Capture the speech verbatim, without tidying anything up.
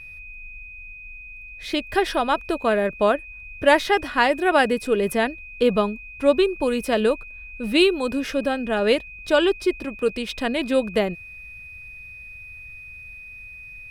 শিক্ষা সমাপ্ত করার পর, প্রসাদ হায়দ্রাবাদে চলে যান এবং প্রবীণ পরিচালক ভি. মধুসূদন রাওয়ের চলচ্চিত্র প্রতিষ্ঠানে যোগ দেন।